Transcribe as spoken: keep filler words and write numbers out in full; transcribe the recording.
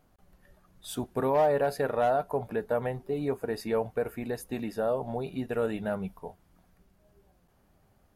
Su proa era cerrada completamente y ofrecía un perfil estilizado muy hidrodinámico.